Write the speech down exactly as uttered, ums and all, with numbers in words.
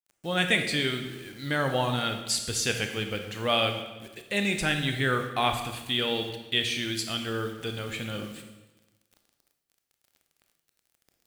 Well, and I think too, marijuana specifically, but drug, anytime you hear off the field issues under the notion of